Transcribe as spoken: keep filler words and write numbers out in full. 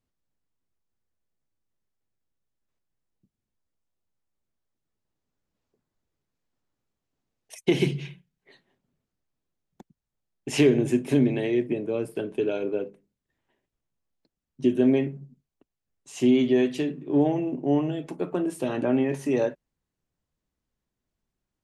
Sí, sí, uno se termina divirtiendo bastante, la verdad. Yo también, sí, yo de hecho, hubo un, una época cuando estaba en la universidad